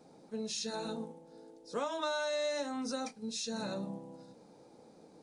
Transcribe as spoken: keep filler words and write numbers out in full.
And shout, throw my hands up and shout.